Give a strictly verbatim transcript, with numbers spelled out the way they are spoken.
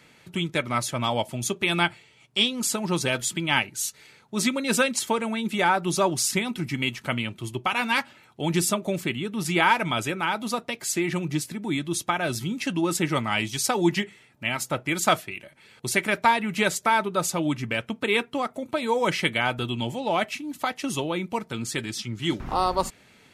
Internacional Afonso Pena, em São José dos Pinhais. Os imunizantes foram enviados ao Centro de Medicamentos do Paraná, onde são conferidos e armazenados até que sejam distribuídos para as vinte e duas regionais de saúde nesta terça-feira. O secretário de Estado da Saúde, Beto Preto, acompanhou a chegada do novo lote e enfatizou a importância deste envio. Ah,